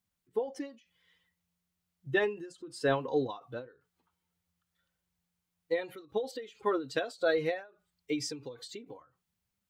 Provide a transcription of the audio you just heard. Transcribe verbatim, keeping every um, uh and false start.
voltage, then this would sound a lot better. And for the pole station part of the test, I have a simplex T-bar.